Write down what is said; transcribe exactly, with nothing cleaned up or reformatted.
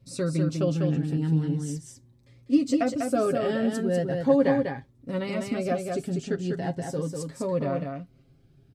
serving, serving children, children and families. families. Each, Each episode, episode ends with a coda, and I asked my guests to contribute the episode's coda.